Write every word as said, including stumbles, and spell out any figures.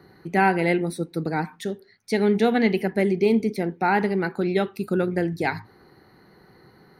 agitare l'elmo sotto braccio, c'era un giovane di capelli identici al padre ma con gli occhi color del ghiaccio.